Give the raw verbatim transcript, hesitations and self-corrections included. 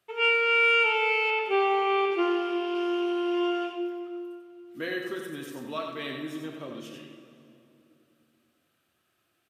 Merry Christmas from Block Band Music and Publishing.